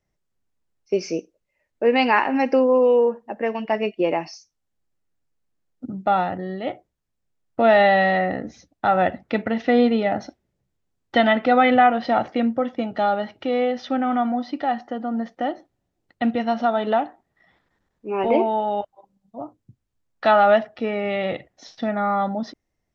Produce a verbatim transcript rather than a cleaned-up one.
Sí, sí. Pues venga, hazme tú la pregunta que quieras. Vale, pues a ver, ¿qué preferirías? ¿Tener que bailar, o sea, cien por ciento cada vez que suena una música, estés donde estés, empiezas a bailar? ¿Vale? ¿O cada vez que suena música?